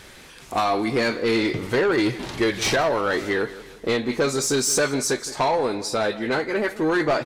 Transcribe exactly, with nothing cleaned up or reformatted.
Uh, we have a very good shower right here, and because this is seven six tall inside, you're not going to have to worry about